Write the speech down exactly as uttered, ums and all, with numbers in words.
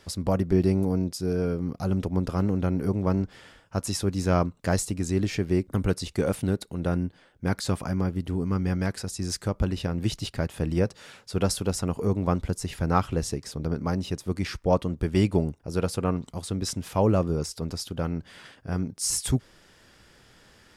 aus dem Bodybuilding und äh, allem drum und dran und dann irgendwann hat sich so dieser geistige, seelische Weg dann plötzlich geöffnet und dann merkst du auf einmal, wie du immer mehr merkst, dass dieses Körperliche an Wichtigkeit verliert, sodass du das dann auch irgendwann plötzlich vernachlässigst. Und damit meine ich jetzt wirklich Sport und Bewegung. Also, dass du dann auch so ein bisschen fauler wirst und dass du dann ähm, zu